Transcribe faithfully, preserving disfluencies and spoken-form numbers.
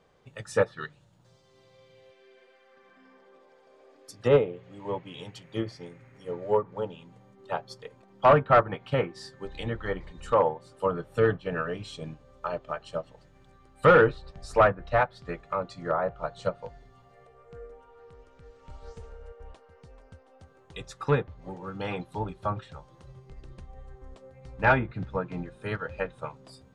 accessory. Today we will be introducing the award-winning Tapstick polycarbonate case with integrated controls for the third generation iPod Shuffle. First, slide the Tapstick onto your iPod Shuffle. Its clip will remain fully functional. Now you can plug in your favorite headphones.